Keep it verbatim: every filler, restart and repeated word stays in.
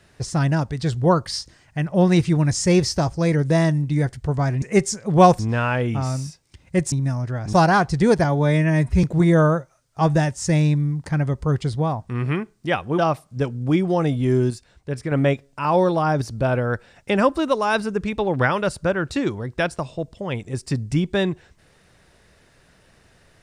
to sign up. It just works. And only if you want to save stuff later, then do you have to provide it. It's wealth. Nice. Um, it's email address. Thought out to do it that way. And I think we are of that same kind of approach as well. Mm-hmm. Yeah. We, stuff that we want to use that's going to make our lives better and hopefully the lives of the people around us better too. Right? That's the whole point, is to deepen